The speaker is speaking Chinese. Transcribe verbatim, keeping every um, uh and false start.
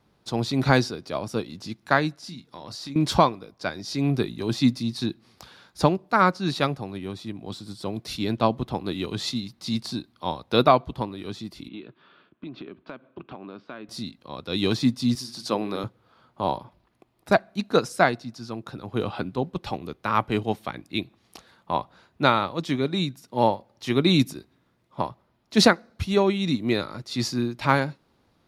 重新开始的角色，以及该季、哦、新创的崭新的游戏机制，从大致相同的游戏模式之中体验到不同的游戏机制、哦、得到不同的游戏体验，并且在不同的赛季、哦、的游戏机制之中呢、哦，在一个赛季之中可能会有很多不同的搭配或反应。哦、那我举个例子，哦、举个例子、哦，就像 P O E 里面啊，其实它